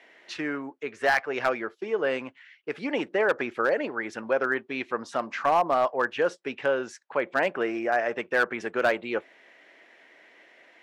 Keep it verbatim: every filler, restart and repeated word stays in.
to exactly how you're feeling. If you need therapy for any reason, whether it be from some trauma or just because, quite frankly, I, I think therapy is a good idea